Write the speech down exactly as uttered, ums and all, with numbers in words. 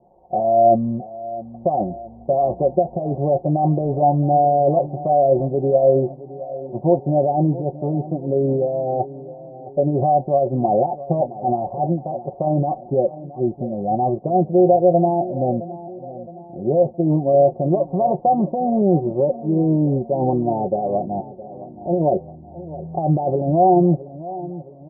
Um, fine. So I've got decades worth of numbers on there, lots of photos and videos. Unfortunately, I've only just recently uh, a new hard drive in my laptop, and I hadn't backed the phone up yet recently, and I was going to do that the other night, and then the U S B didn't work, and lots of other fun things that you don't want to know about right now. Anyway, I'm babbling on.